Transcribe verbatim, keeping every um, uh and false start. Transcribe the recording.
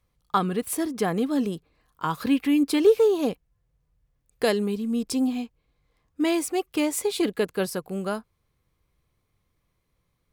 امرتسر جانے والی آخری ٹرین چلی گئی ہے۔ کل میری میٹنگ ہے، میں اس میں کیسے شرکت کر سکوں گا؟